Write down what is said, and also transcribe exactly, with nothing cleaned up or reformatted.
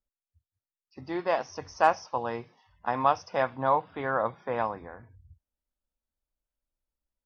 To do that successfully, I must have no fear of failure.